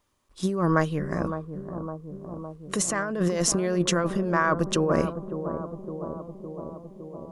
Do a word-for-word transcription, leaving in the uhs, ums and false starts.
You are my hero. My hero. My hero. My hero. The sound of this nearly drove him mad with joy.